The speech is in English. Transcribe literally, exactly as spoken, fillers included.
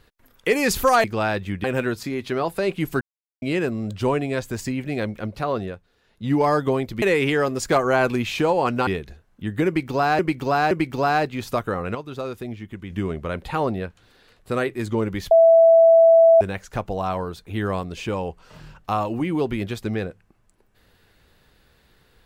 It is Friday. Glad you did. nine hundred C H M L. Thank you for tuning in and joining us this evening. I'm, I'm telling you, you are going to be today here on the Scott Radley Show on nine hundred. You're going to be glad, be glad, be glad you stuck around. I know there's other things you could be doing, but I'm telling you, tonight is going to be sp- the next couple hours here on the show. Uh, we will be in just a minute.